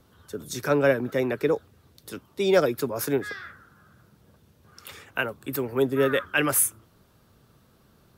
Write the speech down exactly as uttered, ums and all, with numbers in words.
ちょっと時間があれば見たいんだけど、ちょっとって言いながらいつも忘れるんですよ。あの、いつもコメントであります。